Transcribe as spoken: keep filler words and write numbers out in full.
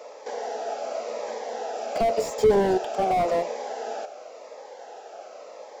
Как сделают помады?